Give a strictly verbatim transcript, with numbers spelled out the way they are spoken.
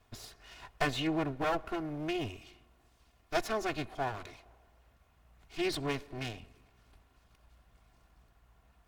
as you would welcome me. That sounds like equality. He's with me.